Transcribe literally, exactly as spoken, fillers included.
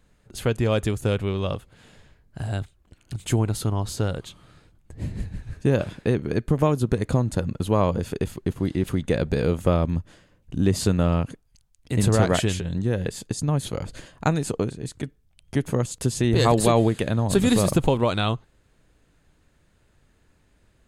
Spread the ideal third wheel love. Uh, join us on our search. Yeah, it it provides a bit of content as well. If if if we if we get a bit of um, listener interaction. interaction, yeah, it's it's nice for us, and it's it's good good for us to see yeah, how so, well we're getting on. So if you listen well. to the pod right now,